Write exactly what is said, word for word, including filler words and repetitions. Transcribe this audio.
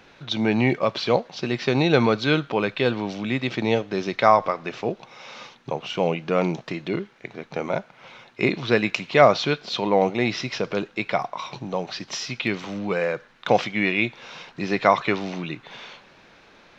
Du menu Options, sélectionnez le module pour lequel vous voulez définir des écarts par défaut. Donc, si on y donne T deux, exactement. Et vous allez cliquer ensuite sur l'onglet ici qui s'appelle Écarts. Donc, c'est ici que vous euh, configurez les écarts que vous voulez.